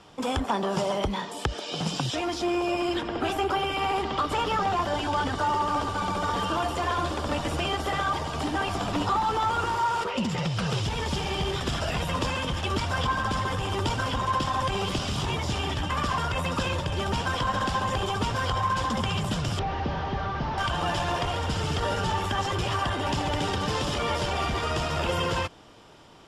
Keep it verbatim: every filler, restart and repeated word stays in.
and thundering. Dream machine, racing queen, I'll take you wherever you wanna go. Slow us down, break the speed of sound. Tonight we all know the road. Dream machine, racing queen, you make my heart beat, you make my heart beat. Dream machine, racing queen, you make my heart beat, you make my heart beat. Flashing behind me.